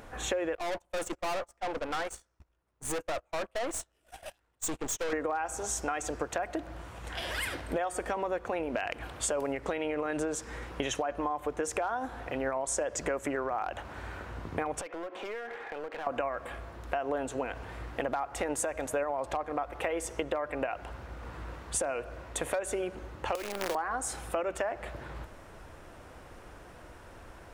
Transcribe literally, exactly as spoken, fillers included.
show you that all Tifosi products come with a nice zip-up hard case, so you can store your glasses nice and protected. They also come with a cleaning bag, so when you're cleaning your lenses, you just wipe them off with this guy, and you're all set to go for your ride. Now we'll take a look here and look at how dark that lens went. In about ten seconds there, while I was talking about the case, it darkened up. So Tifosi Podium Glass Phototech